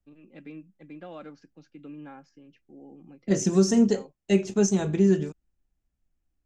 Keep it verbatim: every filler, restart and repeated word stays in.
É bem, é bem da hora você conseguir dominar, assim, tipo, uma É, se você. inteligência Ente... artificial. É que, tipo assim, a brisa de